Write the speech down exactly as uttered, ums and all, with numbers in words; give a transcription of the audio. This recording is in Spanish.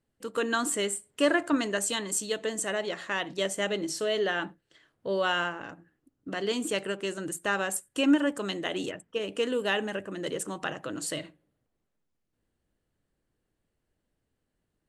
tú conoces, ¿qué recomendaciones si yo pensara viajar, ya sea a Venezuela o a Valencia, creo que es donde estabas? ¿Qué me recomendarías? ¿Qué, qué lugar me recomendarías como para conocer?